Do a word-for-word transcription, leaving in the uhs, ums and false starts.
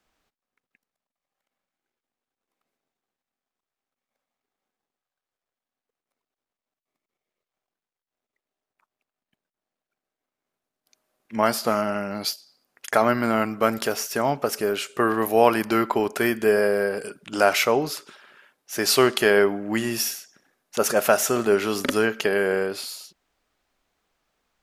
Ouais, c'est un, c'est quand même une bonne question parce que je peux voir les deux côtés de, de la chose. C'est sûr que oui, c- ça serait facile de juste dire que